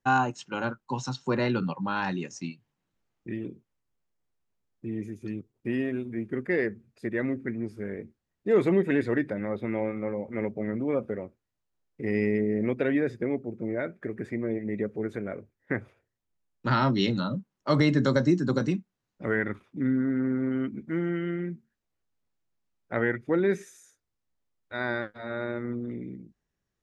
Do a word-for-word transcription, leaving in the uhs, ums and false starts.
a explorar cosas fuera de lo normal y así. Sí, sí, sí, sí. Sí, y creo que sería muy feliz. Eh, digo, soy muy feliz ahorita, ¿no? Eso no, no lo, no lo pongo en duda, pero eh, en otra vida, si tengo oportunidad, creo que sí me, me iría por ese lado. Ah, bien, ¿ah? Ok, te toca a ti, te toca a ti. A ver, mm, mm, a ver, ¿cuál es? ah,